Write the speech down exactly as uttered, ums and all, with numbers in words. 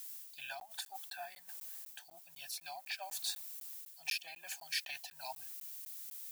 Die Landvogteien trugen jetzt Landschafts- anstelle von Städtenamen.